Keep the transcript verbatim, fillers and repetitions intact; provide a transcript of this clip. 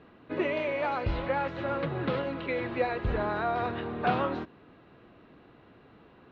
Viața